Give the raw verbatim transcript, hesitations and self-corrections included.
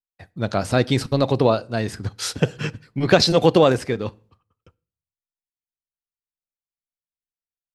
なんか最近そんなことはないですけど昔の言葉ですけど。